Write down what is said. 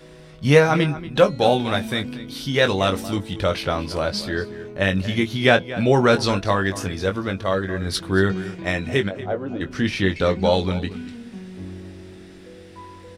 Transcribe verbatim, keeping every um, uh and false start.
Yeah, I mean, Doug Baldwin, I think he had a lot of fluky touchdowns last year, and he he got more red zone targets than he's ever been targeted in his career. And hey, man, I really appreciate Doug Baldwin.